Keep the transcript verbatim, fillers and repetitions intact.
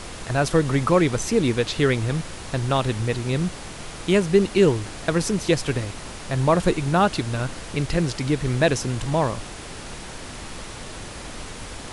And as for Grigory Vasilievich hearing him and not admitting him, he has been ill ever since yesterday, and Marfa Ignatievna intends to give him medicine tomorrow.